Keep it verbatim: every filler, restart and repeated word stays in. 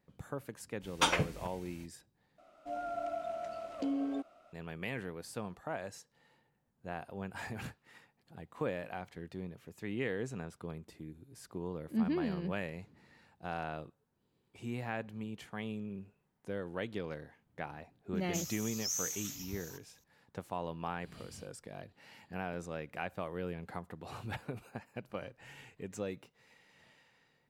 perfect schedule that I was always, and my manager was so impressed that when I, I quit after doing it for three years and I was going to school or find mm-hmm. my own way, uh, he had me train the regular guy who had nice. been doing it for eight years to follow my process guide. And I was like, I felt really uncomfortable about that, but it's like,